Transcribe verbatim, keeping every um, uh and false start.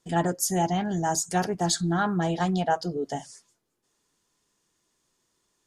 igarotzearen lazgarritasuna mahaigaineratu dute.